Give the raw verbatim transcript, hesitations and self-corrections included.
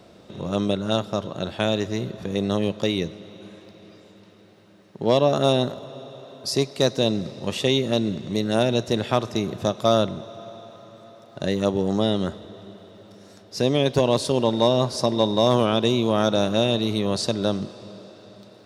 وأما الآخر الحارثي فإنه يقيد. ورأى سكة وشيئا من آلة الحرث فقال، أي أبو أمامة: سمعت رسول الله صلى الله عليه وعلى آله وسلم